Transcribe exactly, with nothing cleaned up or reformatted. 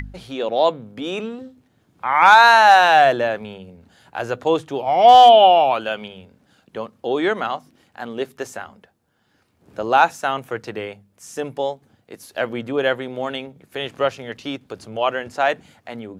Rabbil Alameen, as opposed to Alameen. Don't O your mouth and lift the sound. The last sound for today, it's simple. It's, we do it every morning. You finish brushing your teeth, put some water inside, and you